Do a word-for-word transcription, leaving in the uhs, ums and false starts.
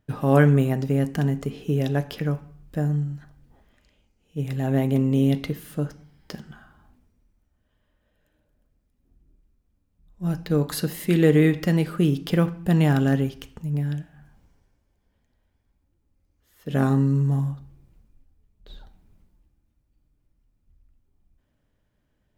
Du har medvetandet i hela kroppen, hela vägen ner till fötterna. Och att du också fyller ut energikroppen i alla riktningar. Framåt.